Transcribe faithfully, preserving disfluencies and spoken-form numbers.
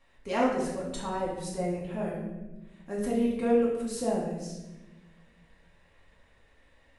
The eldest got tired of staying at home and said he'd go look for service.